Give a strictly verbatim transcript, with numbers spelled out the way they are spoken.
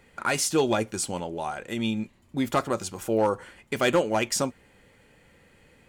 I still like this one a lot. I mean, we've talked about this before. If I don't like something,